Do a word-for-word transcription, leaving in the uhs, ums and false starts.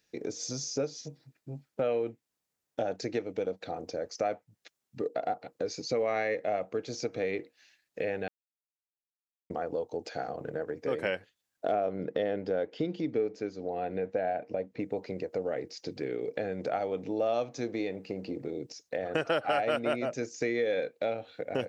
So, uh, to give a bit of context, I uh, so I uh, participate in uh, my local town and everything. Okay. Um, and uh, Kinky Boots is one that like people can get the rights to do, and I would love to be in Kinky Boots, and I need to see it. Ugh, I,